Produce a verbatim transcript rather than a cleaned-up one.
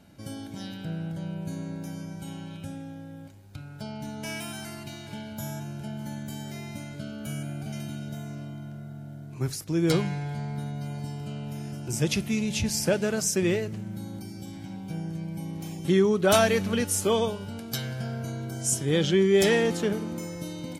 Мы всплывем за четыре часа до рассвета, и ударит в лицо свежий ветер,